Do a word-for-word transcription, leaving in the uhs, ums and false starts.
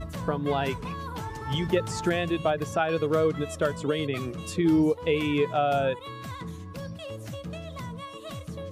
from like you get stranded by the side of the road and it starts raining to a uh,